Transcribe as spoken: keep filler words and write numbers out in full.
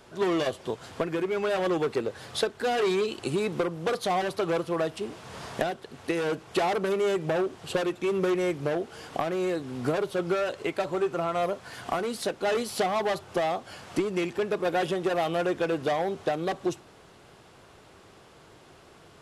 लोळलो असतो, पण गरमीमुळे आम्हाला उभं केलं. सकाळी ही बरोबर सहा वाजता घर सोडायची. यात ते चार बहिणी एक भाऊ, सॉरी तीन बहिणी एक भाऊ, आणि घर सगळं एका खोलीत राहणार. आणि सकाळी सहा वाजता ती नीलकंठ प्रकाशांच्या रानडेकडे जाऊन त्यांना पुस्तक